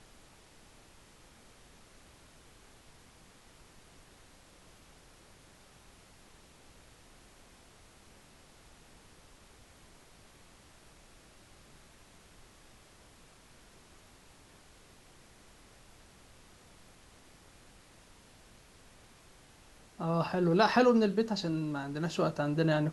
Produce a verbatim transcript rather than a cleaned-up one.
اه حلو، لا حلو من البيت عشان ما عندناش وقت عندنا يعني